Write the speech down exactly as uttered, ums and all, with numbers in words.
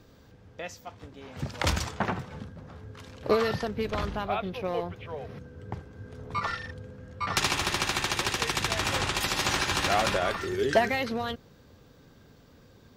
Best fucking game as well. Oh, there's some people on top of control. Patrol. God, that, dude. That guy's one.